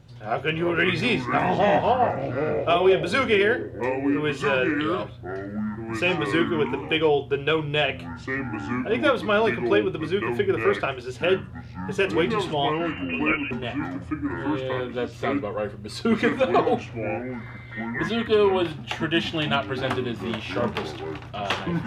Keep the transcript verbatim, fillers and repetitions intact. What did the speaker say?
How can you already see? Uh, we have Bazooka here, who is uh, same Bazooka with the big old, the no neck. I think that was my only complaint with the Bazooka figure the first time, is his head, his head's way too small. Yeah, that sounds about right for Bazooka, though. Bazooka was traditionally not presented as the sharpest uh, knife.